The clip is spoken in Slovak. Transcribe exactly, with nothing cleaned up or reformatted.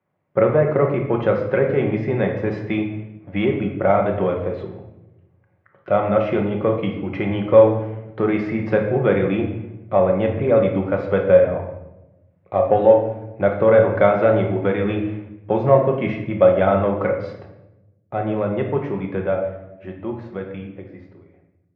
Prvé kroky počas tretej misijnej cesty viedli práve do Efezu. Tam našiel niekoľkých učeníkov, ktorí síce uverili, ale neprijali Ducha Svätého. Apolo, na ktorého kázanie uverili, poznal totiž iba Jánov krst. Ani len nepočuli teda, že Duch Svätý existuje.